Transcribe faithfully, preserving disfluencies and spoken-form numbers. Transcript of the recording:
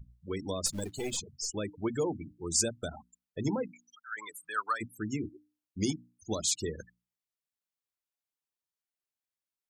weight loss medications like Wegovy or Zepbound, and you might be wondering if they're right for you. Meet PlushCare.